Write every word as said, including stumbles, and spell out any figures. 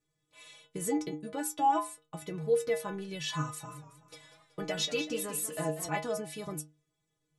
Wir sind in Übersdorf auf dem Hof der Familie Schafer. Und da steht dieses äh, zweitausendvierundzwanzig